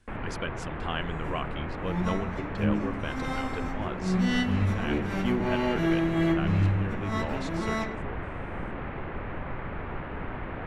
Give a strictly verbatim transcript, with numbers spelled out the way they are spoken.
I spent some time in the Rockies, but no one could tell where Phantom Mountain was, and few had heard of it, and I was nearly lost searching for it.